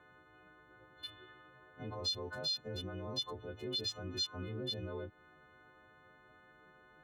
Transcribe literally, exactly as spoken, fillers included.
En qualsevol cas, els manuals cooperatius estan disponibles en la web.